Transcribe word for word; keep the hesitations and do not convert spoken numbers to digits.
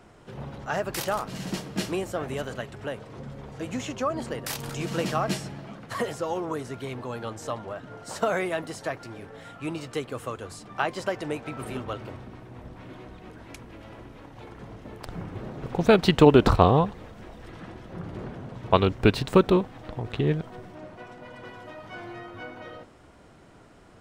I have a guitar. Me and some of the others like to play. You should join us later. Do you play cards? There's always a game going on somewhere. Sorry, I'm distracting you. You need to take your photos. I just like to make people feel welcome. Donc on fait un petit tour de train. On prend notre petite photo. Tranquille.